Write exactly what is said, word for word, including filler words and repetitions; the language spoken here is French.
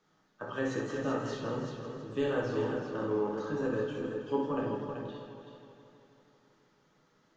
Après cette séparation, Verrazzo, un moment très abattu, reprend la musique.